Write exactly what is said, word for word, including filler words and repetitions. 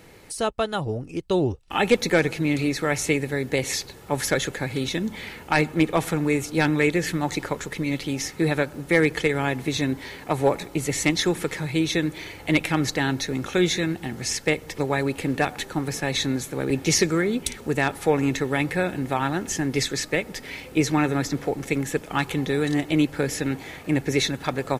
sa panahong ito. I get to go to communities where I see the very best of social cohesion. I meet often with young leaders from multicultural communities who have a very clear-eyed vision of what is essential for cohesion, and it comes down to inclusion and respect, the way we conduct conversations, the way we disagree without falling into rancor and violence and disrespect is one of the most important things that I can do and that any person in a position of public office